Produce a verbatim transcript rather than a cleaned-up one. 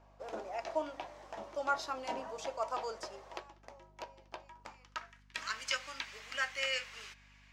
মানে এখন তোমার সামনে আমি বসে কথা বলছি, আমি যখন বুবুলাতে